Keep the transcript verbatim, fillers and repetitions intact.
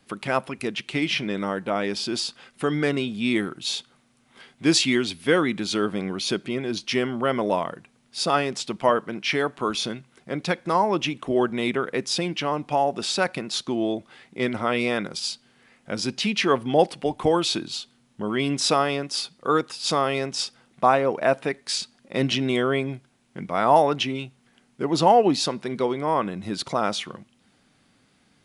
for Catholic education in our diocese for many years. This year's very deserving recipient is Jim Remillard, Science Department Chairperson and Technology Coordinator at Saint John Paul the Second School in Hyannis. As a teacher of multiple courses, marine science, earth science, bioethics, engineering, and biology, there was always something going on in his classroom.